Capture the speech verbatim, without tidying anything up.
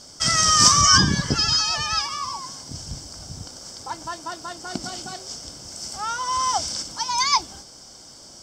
Phanh phanh phanh phanh phanh phanh phanh.